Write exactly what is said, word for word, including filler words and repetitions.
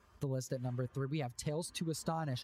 the list at number three, we have Tales to Astonish.